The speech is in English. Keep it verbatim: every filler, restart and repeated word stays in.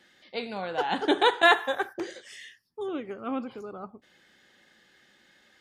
Ignore that. Oh my god, I want to cut that off.